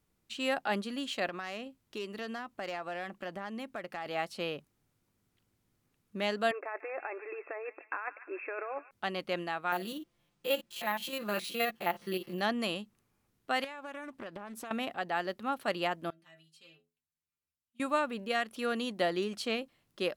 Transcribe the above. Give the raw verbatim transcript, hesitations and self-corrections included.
અંજલિ શર્માએ કેન્દ્રના પર્યાવરણ પ્રધાનને પડકાર્યા છે. મેલબર્ન ખાતે અંજલિ સહિત આઠ કિશોરો અને તેમના વાલી એક છ્યાસી વર્ષીય કેથલિક નનને પર્યાવરણ પ્રધાન સામે અદાલતમાં ફરિયાદ નોંધાવી છે. યુવા વિદ્યાર્થીઓની દલીલ છે કે